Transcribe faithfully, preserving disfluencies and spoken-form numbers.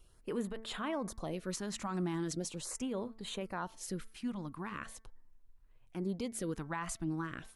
It was but child's play for so strong a man as Mister Steele to shake off so futile a grasp, and he did so with a rasping laugh.